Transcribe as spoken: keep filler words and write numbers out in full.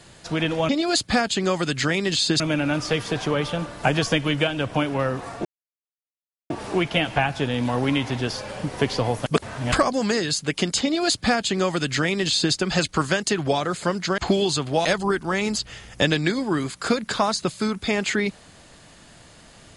We didn't want continuous patching over the drainage system in an unsafe situation. I just think we've gotten to a point where we can't patch it anymore. We need to just fix the whole thing. But the yeah. problem is the continuous patching over the drainage system has prevented water from drain pools of water whenever it rains, and a new roof could cost the food pantry